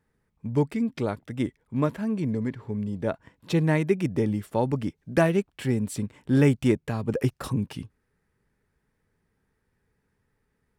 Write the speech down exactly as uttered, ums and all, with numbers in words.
Booking ꯀ꯭ꯂꯔꯛꯇꯒꯤ ꯃꯊꯪꯒꯤ ꯅꯨꯃꯤꯠ ꯍꯨꯝꯅꯤꯗ ꯆꯦꯟꯅꯥꯏꯗꯒꯤ ꯗꯦꯜꯂꯤ ꯐꯥꯎꯕꯒꯤ ꯗꯥꯏꯔꯦꯛ ꯇ꯭ꯔꯦꯟꯁꯤꯡ ꯂꯩꯇꯦ ꯇꯥꯕꯗ ꯑꯩ ꯈꯪꯈꯤ꯫